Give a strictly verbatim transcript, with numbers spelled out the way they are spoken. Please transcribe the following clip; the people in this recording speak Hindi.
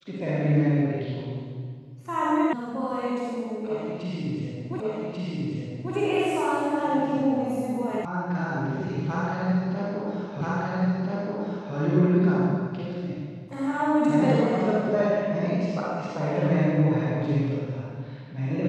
उसकी फैमिली में मैंने देखी होगी। बॉय की मूवी काफ़ी है। अच्छी सीरीज़ है, मुझे काफ़ी अच्छी सीरीज़ है। मुझे इरफ़ान खान की मूवीज़ भी बहुत इरफ़ान खान जैसे इरफ़ान खान ऐसा लगता है आपको इरफ़ान खान ऐसा लगता है आपको हॉलीवुड में भी काम किया उसने। हाँ, मुझे भी मैंने तो लगता है। मतलब पता है मैंने स्पा स्पाइडरमैन वो है मुझे नहीं पता था। मैंने जब